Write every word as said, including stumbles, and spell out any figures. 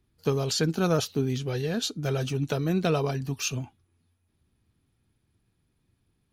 Director del Centre d'Estudis Vallès de l'Ajuntament de la Vall d'Uixó.